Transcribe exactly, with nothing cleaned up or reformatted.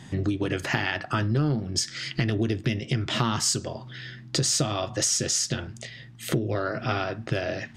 we would have had unknowns, and it would have been impossible to solve the system for uh, the